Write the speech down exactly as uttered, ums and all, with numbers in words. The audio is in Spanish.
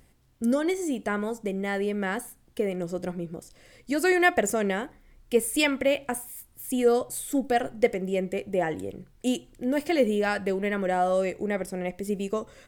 no necesitamos de nadie más que de nosotros mismos. Yo soy una persona que siempre ha sido súper dependiente de alguien. Y no es que les diga de un enamorado, de una persona en específico,